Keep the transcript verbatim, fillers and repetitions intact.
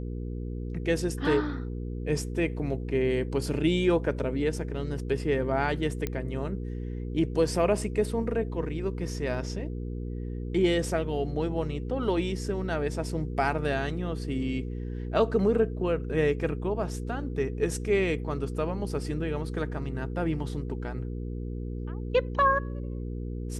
que es este, este como que pues río que atraviesa, creando una especie de valle, este cañón, y pues ahora sí que es un recorrido que se hace, y es algo muy bonito. Lo hice una vez hace un par de años, y algo que muy recuer- eh, que recuerdo bastante es que cuando estábamos haciendo, digamos que la caminata, vimos un tucán. ¡Qué padre!